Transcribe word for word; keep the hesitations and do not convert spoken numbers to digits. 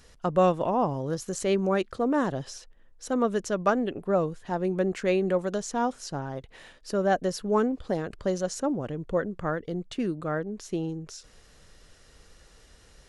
Above all is the same white clematis, some of its abundant growth having been trained over the south side, so that this one plant plays a somewhat important part in two garden scenes.